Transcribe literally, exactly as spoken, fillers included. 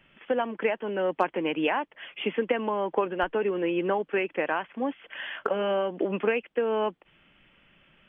Astfel am creat un parteneriat și suntem coordonatorii unui nou proiect Erasmus, un proiect